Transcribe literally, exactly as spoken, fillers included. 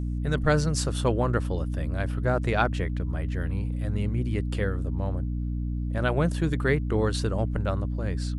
In the presence of so wonderful a thing, I forgot the object of my journey and the immediate care of the moment, and I went through the great doors that opened on the place.